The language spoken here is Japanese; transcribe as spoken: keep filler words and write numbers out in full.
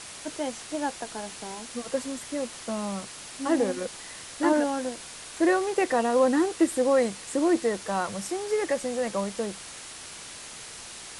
ホテル好きだったからさ。私も好きだった。ある、うん、なんかあるある。それを見てから、うわ、なんてすごいすごいというか、もう信じるか信じないか置いといて